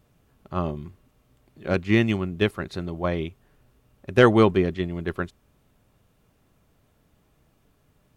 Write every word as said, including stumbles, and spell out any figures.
um, a genuine difference in the way. There will be a genuine difference